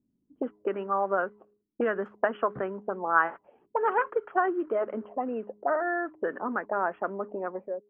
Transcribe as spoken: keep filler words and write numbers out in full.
just getting all the, you know, the special things in life. And I have to tell you, Deb, in Chinese herbs, and oh my gosh, I'm looking over here at